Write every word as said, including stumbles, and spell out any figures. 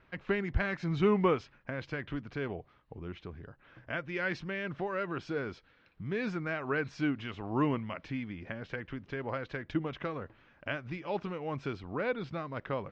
Fanny packs and Zumbas. Hashtag tweet the table. Oh, they're still here. At the Iceman Forever says, Miz in that red suit just ruined my T V. Hashtag tweet the table. Hashtag too much color. At the Ultimate One says, red is not my color.